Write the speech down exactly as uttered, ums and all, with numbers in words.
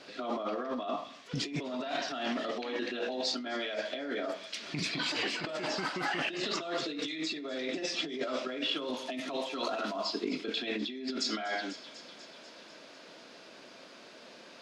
Sodom aroma, people in that time avoided the whole Samaria area. But this was largely due to a history of racial and cultural animosity between Jews and Samaritans.